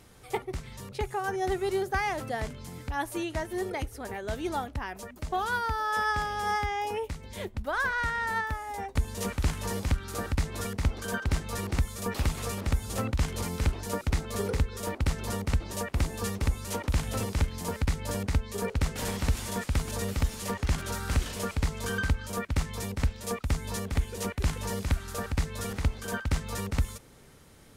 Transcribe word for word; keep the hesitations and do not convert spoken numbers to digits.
Check all the other videos I have done. I'll see you guys in the next one. I love you long time. Bye! Bye!